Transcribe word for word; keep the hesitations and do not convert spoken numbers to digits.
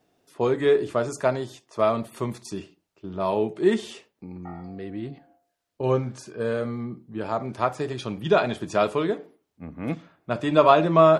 Folge, ich weiß es gar nicht, zweiundfünfzig, glaube ich. Maybe. Und ähm, wir haben tatsächlich schon wieder eine Spezialfolge. Mhm. Nachdem der Waldemar